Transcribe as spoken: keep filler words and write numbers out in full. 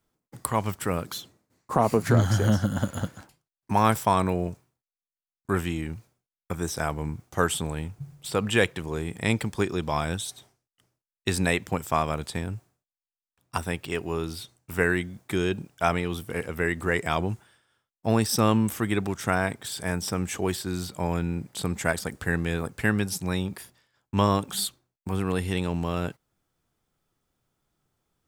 Crop of trucks. Crop of trucks, yes. My final review of this album, personally, subjectively, and completely biased, is an eight point five out of ten. I think it was very good. I mean, it was a very great album. Only some forgettable tracks and some choices on some tracks like Pyramid, like Pyramid's length. Monks wasn't really hitting on much.